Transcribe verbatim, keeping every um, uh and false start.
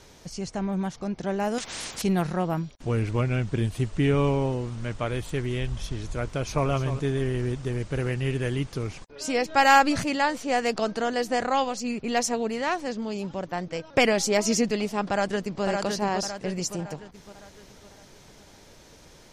Si estamos más controlados, si nos roban. Pues bueno, en principio me parece bien si se trata solamente de, de prevenir delitos. Si es para vigilancia de controles de robos y, y la seguridad es muy importante, pero si así se utilizan para otro tipo de para cosas tipo, es distinto.